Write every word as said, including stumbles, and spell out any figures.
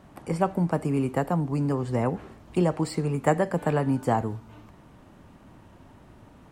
és la compatibilitat amb Windows deu i la possibilitat de catalanitzar-ho.